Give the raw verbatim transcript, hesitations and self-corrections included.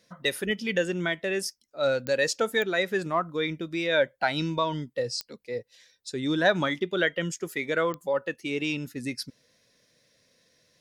definitely doesn't matter is uh, the rest of your life is not going to be a time bound test. Okay, so you will have multiple attempts to figure out what a theory in physics.